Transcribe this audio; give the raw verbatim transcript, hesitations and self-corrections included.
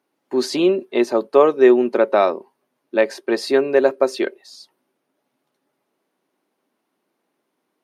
Poussin es autor de un tratado, "La expresión de las pasiones".